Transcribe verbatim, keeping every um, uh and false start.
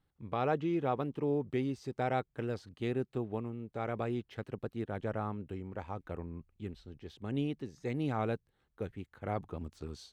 بالاجی راون ترٛوو بیٚیہِ ستارہ قلعس گیرٕ تہٕ ووٚنُن تارابھائی چھترپتی راجارام دویم رہا کرُن، ییٚمہِ سٕنٛز جسمٲنی تہٕ ذہنی حالت کٲفی خراب گٔمٕژ ٲس۔